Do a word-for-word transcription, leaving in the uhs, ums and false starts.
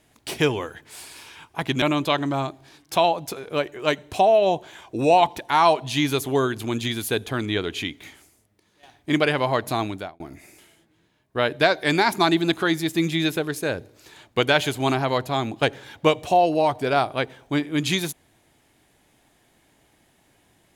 killer. I could know what I'm talking about. Tall, t- like, like Paul walked out Jesus' words when Jesus said, turn the other cheek. Anybody have a hard time with that one? Right? That, and that's not even the craziest thing Jesus ever said. But that's just one I have our time with. Like, but Paul walked it out. Like when, when Jesus